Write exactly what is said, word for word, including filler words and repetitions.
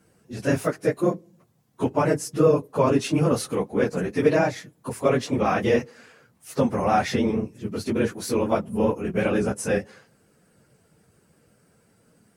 že to je fakt jako kopanec do koaličního rozkroku. Je to, kdy ty vydáš v koaliční vládě v tom prohlášení, že prostě budeš usilovat o liberalizaci